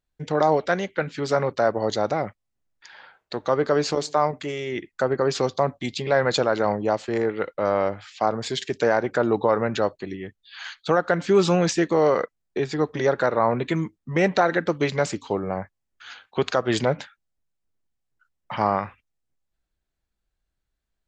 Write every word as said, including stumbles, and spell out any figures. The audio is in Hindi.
थोड़ा होता नहीं, कंफ्यूजन होता है बहुत ज्यादा। तो कभी कभी सोचता हूँ कि कभी कभी सोचता हूँ टीचिंग लाइन में चला जाऊं या फिर फार्मासिस्ट की तैयारी कर लूँ गवर्नमेंट जॉब के लिए। थोड़ा कंफ्यूज हूँ इसी को इसी को क्लियर कर रहा हूँ, लेकिन मेन टारगेट तो बिजनेस ही खोलना है, खुद का बिजनेस। हाँ।